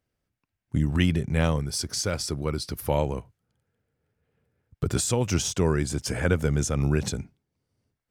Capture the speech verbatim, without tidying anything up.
We read it now in the success of what is to follow. But the soldiers' stories that's ahead of them is unwritten.